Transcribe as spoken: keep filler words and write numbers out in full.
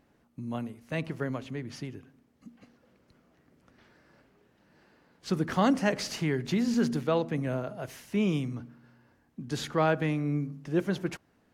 money. Thank you very much. You may be seated. So the context here, Jesus is developing a, a theme describing the difference between